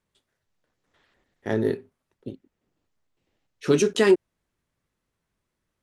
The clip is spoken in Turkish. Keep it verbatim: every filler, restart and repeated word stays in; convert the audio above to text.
Yani çocukken